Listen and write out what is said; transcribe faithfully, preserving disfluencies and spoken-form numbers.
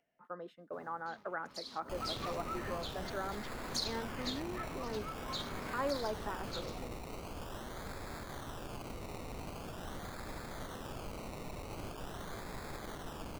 information going on a- around TikTok is like the lucky girl syndrome. And for me, like, I like that information.